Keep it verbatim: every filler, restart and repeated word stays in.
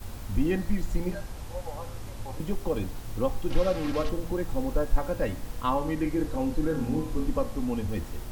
বিএনপির সিনিয়র অভিযোগ করেন, রক্তঝরা নির্বাচন করে ক্ষমতায় থাকাটাই আওয়ামী লীগের কাউন্সিলের মূল প্রতিপাদ্য মনে হয়েছে।